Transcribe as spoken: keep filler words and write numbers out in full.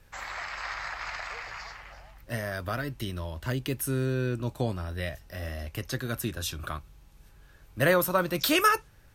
えー、バラエティの対決のコーナーで、えー、決着がついた瞬間、狙いを定めて決まっ